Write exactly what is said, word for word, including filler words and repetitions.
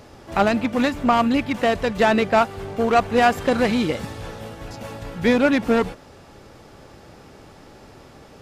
हालांकि पुलिस मामले की तह तक जाने का पूरा प्रयास कर रही है। Bureau report.